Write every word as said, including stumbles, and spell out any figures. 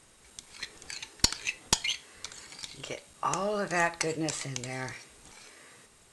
Get all of that goodness in there.